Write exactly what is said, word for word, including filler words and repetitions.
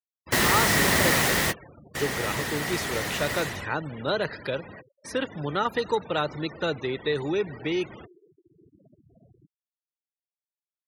खास मित्र जो ग्राहकों की सुरक्षा का ध्यान न रखकर सिर्फ मुनाफे को प्राथमिकता देते हुए बे